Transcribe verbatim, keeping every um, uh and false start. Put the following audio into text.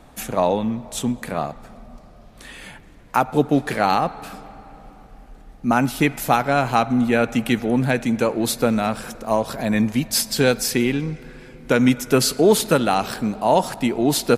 Frauen zum Grab. Apropos Grab, manche Pfarrer haben ja die Gewohnheit, in der Osternacht auch einen Witz zu erzählen, damit das Osterlachen auch die Oster